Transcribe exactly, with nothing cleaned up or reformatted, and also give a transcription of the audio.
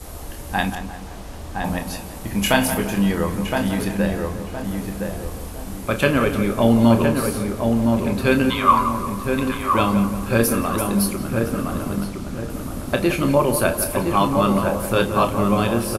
and and it, you can transfer it to Neuro, you can try and use it there, try and use it there. By generating your own models, generating your own model, you can turn it, you can turn it from personalized instrument, personalized instrument. Additional model sets from Hardware or third-party providers.